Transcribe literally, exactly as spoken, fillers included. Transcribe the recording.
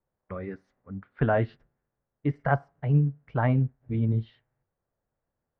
Neues. Und vielleicht ist das ein klein wenig